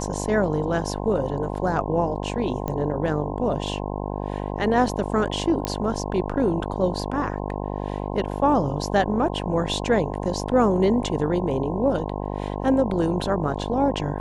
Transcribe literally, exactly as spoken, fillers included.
necessarily less wood in a flat wall tree than in a round bush, and as the front shoots must be pruned close back, it follows that much more strength is thrown into the remaining wood, and the blooms are much larger.